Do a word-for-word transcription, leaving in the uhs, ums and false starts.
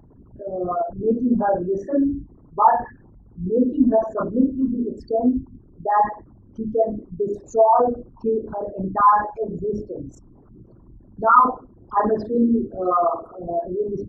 uh, making her listen, but making her submit to the extent that he can destroy his, her entire existence. Now, I must really, uh, uh, really